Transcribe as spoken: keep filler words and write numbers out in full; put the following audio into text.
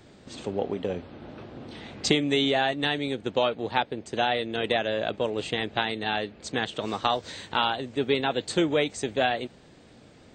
for what we do. Tim, the uh, naming of the boat will happen today, and no doubt a, a bottle of champagne uh, smashed on the hull. Uh, there'll be another two weeks of... Uh,